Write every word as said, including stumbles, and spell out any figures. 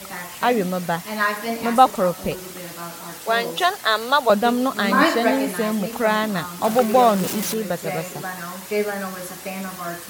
awe maba maba korope wancha amma bodam no anche ni nsem mukra na obobo no utu basabasa